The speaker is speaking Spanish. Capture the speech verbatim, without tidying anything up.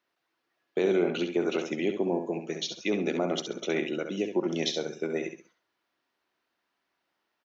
Pedro Enríquez recibió como compensación de manos del rey la villa coruñesa de Cedeo.